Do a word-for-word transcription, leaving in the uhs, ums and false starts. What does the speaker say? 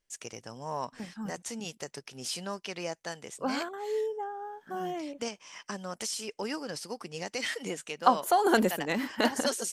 ですけれども、はいはい。夏に行った時にシュノーケルやったんですわあ、ね。いいな。うん。はい。で、あの、私、泳ぐのすごく苦手なんですけど、あ、そうなんだから、ですね。あ、そうそう